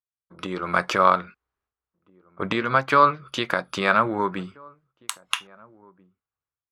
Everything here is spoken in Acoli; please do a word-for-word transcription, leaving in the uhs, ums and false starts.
Odilo macol. Odilo macol tye ka tyeno awobi.